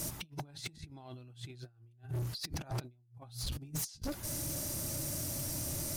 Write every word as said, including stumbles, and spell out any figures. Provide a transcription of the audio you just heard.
In qualsiasi modo lo si esamina, si tratta di un post-Smith